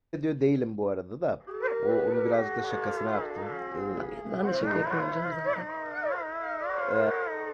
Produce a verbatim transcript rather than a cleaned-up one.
ediyor değilim bu arada da. O, onu birazcık da şakasına yaptım. Ee, ben de şaka yapıyorum canım zaten. E,